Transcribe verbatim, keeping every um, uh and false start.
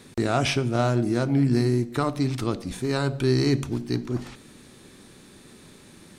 Et à cheval et à mulet, quand il trotte, il fait un P, prout et prout.